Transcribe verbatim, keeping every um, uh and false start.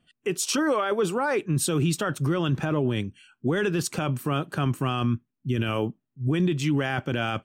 it's true. I was right. And so he starts grilling Petalwing. Where did this cub from, come from? You know, when did you wrap it up?